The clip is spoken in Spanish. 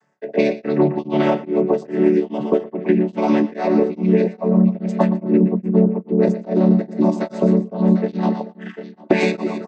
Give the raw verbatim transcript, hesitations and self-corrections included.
Es un punto negativo, pues que el idioma no es porque yo solamente hablo inglés, hablo en español, un poquito de portugués, pero no sé absolutamente nada.